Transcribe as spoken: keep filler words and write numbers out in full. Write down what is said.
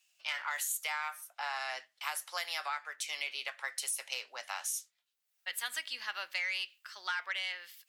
and our staff uh, has plenty of opportunity to participate with us. But it sounds like you have a very collaborative